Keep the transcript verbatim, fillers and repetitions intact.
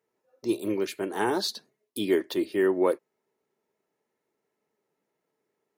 the Englishman asked, eager to hear what